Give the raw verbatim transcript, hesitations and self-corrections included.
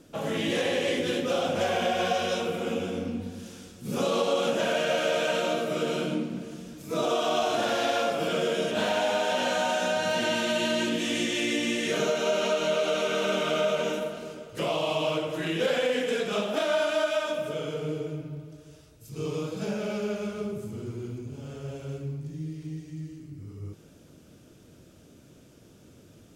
Created the heaven, the heaven, the heaven and the earth. God created the heaven, the heaven and the earth.